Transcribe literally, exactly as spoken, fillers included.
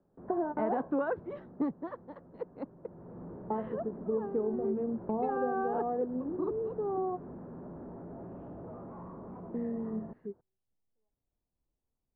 Era a tua filha. Ah, você desbloqueou uma memória agora, lindo.